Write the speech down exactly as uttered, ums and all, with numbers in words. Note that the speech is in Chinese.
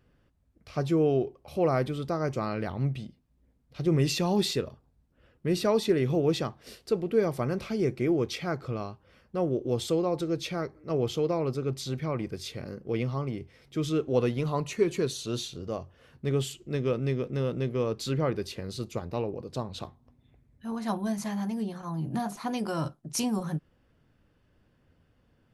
他就后来就是大概转了两笔，他就没消息了。没消息了以后，我想这不对啊，反正他也给我 check 了，那我我收到这个 check， 那我收到了这个支票里的钱，我银行里就是我的银行确确实实的那个那个那个那个那个支票里的钱是转到了我的账上。哎，我想问一下，他那个银行，那他那个金额很